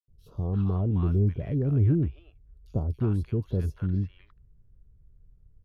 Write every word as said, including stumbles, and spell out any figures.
خام مال ملے گا یا نہیں، تاکہ اسے ترسیل